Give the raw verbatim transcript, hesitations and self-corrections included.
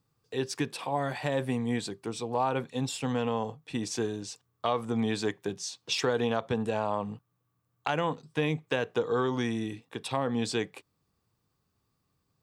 It's guitar-heavy music. There's a lot of instrumental pieces of the music that's shredding up and down. I don't think that the early guitar music